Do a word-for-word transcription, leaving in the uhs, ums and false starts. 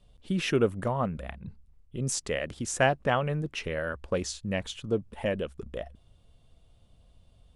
He should have gone then. Instead, he sat down in the chair placed next to the head of the bed.